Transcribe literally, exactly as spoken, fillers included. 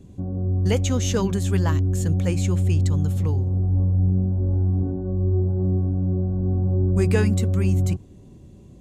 Let your shoulders relax and place your feet on the floor. We're going to breathe together.